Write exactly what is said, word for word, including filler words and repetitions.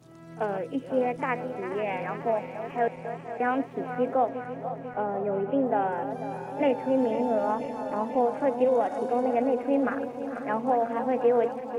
呃一些大企业，然后还有央企机构，呃有一定的内推名额，然后会给我提供那个内推码，然后还会给我